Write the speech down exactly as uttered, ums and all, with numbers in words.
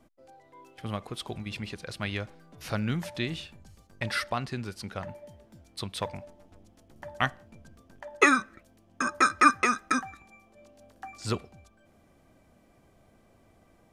Ich muss mal kurz gucken, wie ich mich jetzt erstmal hier vernünftig entspannt hinsetzen kann. Zum Zocken. So.